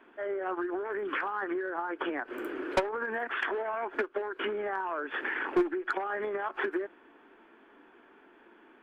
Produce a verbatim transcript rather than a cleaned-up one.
a uh, rewarding time here at high camp. Over the next twelve to fourteen hours, we'll be climbing up to the